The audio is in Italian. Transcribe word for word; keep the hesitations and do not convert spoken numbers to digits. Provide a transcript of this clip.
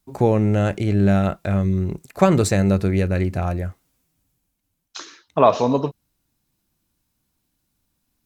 con il... Um, quando sei andato via dall'Italia? Allora, sono andato